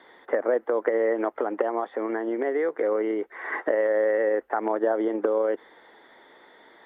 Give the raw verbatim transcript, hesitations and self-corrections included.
Este reto que nos planteamos hace un año y medio, que hoy eh, estamos ya viendo